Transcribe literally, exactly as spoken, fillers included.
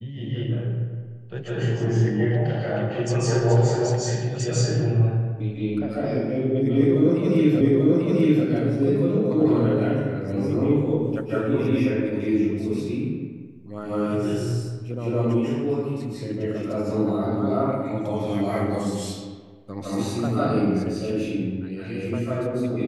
E tô tipo nesse segundo, cara, porque quando você se esforça, você consegue fazer, né? Cara, eu, eu, eu, eu acredito, eu acredito, cara. Não sei quando eu vou, na verdade, cara. Mas eu não vou. Já percorri cerca de Exu, assim, mas geralmente eu vou aqui assim, perto de casa um lago lá, montar uns lago, dá uns, dá uns cinco km, certinho. Aí a gente faz essa doideira.